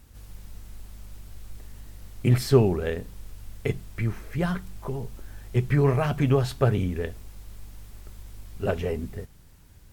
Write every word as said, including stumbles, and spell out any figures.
Il sole è più fiacco e più rapido a sparire. La gente